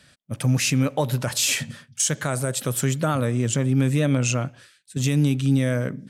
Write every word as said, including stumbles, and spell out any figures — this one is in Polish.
no to musimy oddać, przekazać to coś dalej. Jeżeli my wiemy, że codziennie ginie